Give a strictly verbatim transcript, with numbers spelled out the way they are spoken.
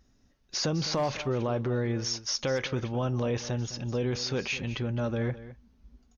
Some software libraries start with one license and later switch into another.